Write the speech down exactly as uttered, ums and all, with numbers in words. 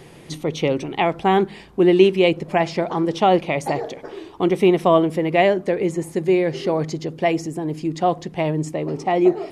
for children. Our plan will alleviate the pressure on the childcare sector. Under Fianna Fáil and Fine Gael, there is a severe shortage of places, and if you talk to parents, they will tell you